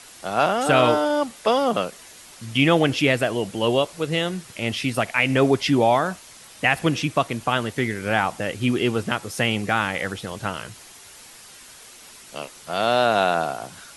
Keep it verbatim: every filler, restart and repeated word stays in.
Ah, so, fuck. Do you know when she has that little blow up with him and she's like, I know what you are? That's when she fucking finally figured it out that he it was not the same guy every single time. Ah. Uh, uh.